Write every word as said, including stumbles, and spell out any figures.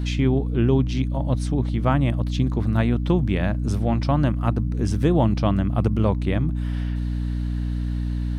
Sił ludzi o odsłuchiwanie odcinków na YouTubie z włączonym, ad, z wyłączonym adblockiem